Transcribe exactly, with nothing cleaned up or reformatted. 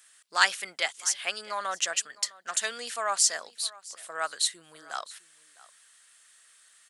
Life and death is hanging on our judgment, not only for ourselves, but for others whom we love.